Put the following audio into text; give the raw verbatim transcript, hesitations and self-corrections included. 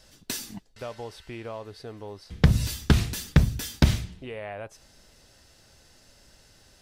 Double speed all the cymbals. Yeah, that's...